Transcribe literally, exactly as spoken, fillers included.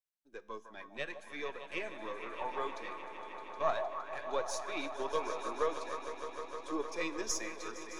that both magnetic field and rotor are rotating. But at what speed will the rotor rotate? To obtain this answer,